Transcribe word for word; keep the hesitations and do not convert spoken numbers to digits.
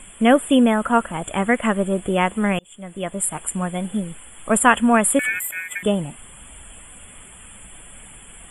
No female coquette ever coveted the admiration of the other sex more than he, or sought more assistance to gain it.